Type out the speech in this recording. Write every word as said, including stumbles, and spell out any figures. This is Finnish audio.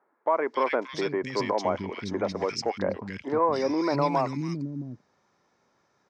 pari prosenttia siitä sun omaisuudesta, mitä sä voit kokeilla. Joo, ja nimenomaan.